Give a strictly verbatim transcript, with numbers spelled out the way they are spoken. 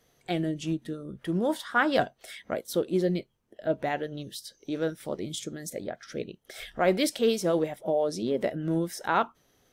energy to, to move higher, right? So isn't it a better news even for the instruments that you're trading, right? In this case, you know, we have Aussie that moves up